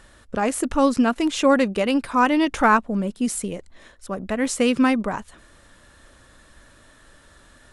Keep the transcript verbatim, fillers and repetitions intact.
But I suppose nothing short of getting caught in a trap will make you see it, so I'd better save my breath.